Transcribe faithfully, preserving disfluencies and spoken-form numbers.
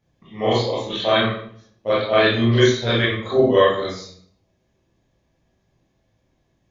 most of the time, but I do miss having coworkers.